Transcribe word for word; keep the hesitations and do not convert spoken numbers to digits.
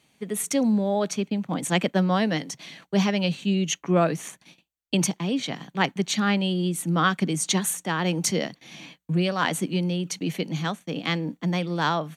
there's still more tipping points. Like at the moment, we're having a huge growth into Asia. Like the Chinese market is just starting to realise that you need to be fit and healthy, and, and they love